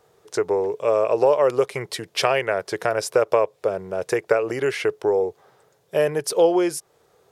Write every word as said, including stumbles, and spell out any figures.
Uh, a lot are looking to China to kind of step up and uh, take that leadership role. And it's always